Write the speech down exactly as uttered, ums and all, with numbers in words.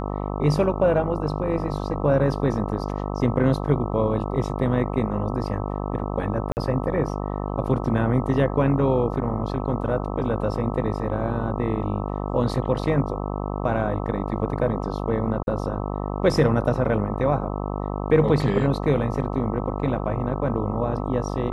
Eso lo cuadramos después, eso se cuadra después. Entonces, siempre nos preocupó el- ese tema de que no nos decían, pero ¿cuál es la tasa de interés? Afortunadamente, ya cuando firmamos el contrato, pues la tasa de interés era del once por ciento para el crédito hipotecario. Entonces, fue una tasa, pues era una tasa realmente baja. Pero pues Ok. siempre nos quedó la incertidumbre porque en la página cuando uno va y hace